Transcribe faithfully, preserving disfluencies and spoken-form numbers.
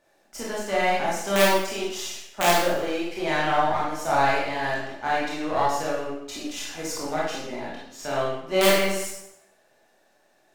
To this day, I still teach privately piano on the side, and I do also teach high school marching band. So there is